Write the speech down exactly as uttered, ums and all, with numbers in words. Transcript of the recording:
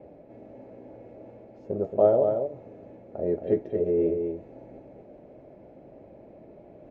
Send the file. I have picked a